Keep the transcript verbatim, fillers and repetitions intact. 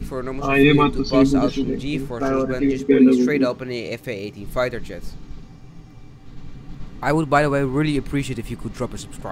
For normal civilian to pass out from G-forces when just putting straight up in a F A eighteen fighter jet. I would, by the way, really appreciate if you could drop a subscribe.